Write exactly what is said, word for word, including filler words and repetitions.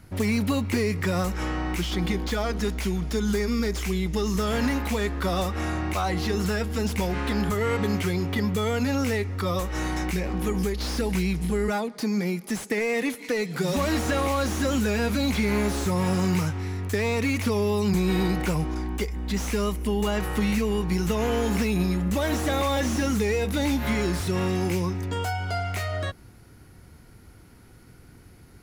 We were bigger, pushing each other to the limits. We were learning quicker. By eleven, smoking herb and drinking burning liquor. Never rich, so we were out to make the steady figure. Once I was eleven years old, my daddy told me, go get yourself a wife or you'll be lonely. Once I was eleven years old.